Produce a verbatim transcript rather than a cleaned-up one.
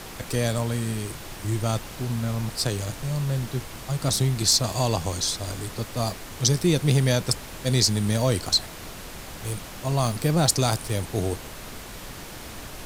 Jälkeen oli hyvät tunnelmat, sen jälkeen on menty aika synkissä alhoissa. Eli tota, jos ei tiedä, mihin minä tästä menisin, niin minä oikaisen. Niin ollaan keväästä lähtien puhuttu